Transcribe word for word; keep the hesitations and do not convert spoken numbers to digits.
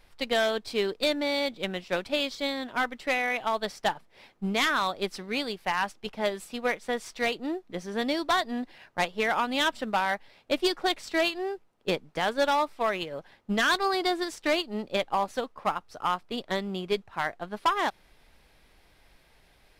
to go to image, image rotation, arbitrary, all this stuff. Now it's really fast because see where it says straighten? This is a new button right here on the option bar. If you click straighten, it does it all for you. Not only does it straighten, it also crops off the unneeded part of the file.